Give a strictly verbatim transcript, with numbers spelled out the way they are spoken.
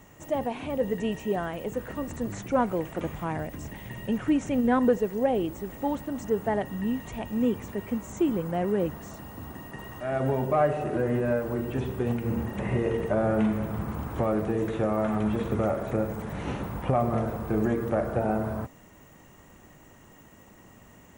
step ahead of the D T I is a constant struggle for the pirates. Increasing numbers of raids have forced them to develop new techniques for concealing their rigs. Uh, well, basically, uh, we've just been hit um, by the D T I, and I'm just about to plumb the rig back down.